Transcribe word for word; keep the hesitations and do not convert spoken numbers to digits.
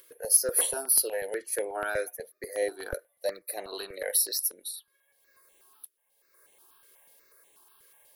A substantially richer variety of behavior than can linear systems.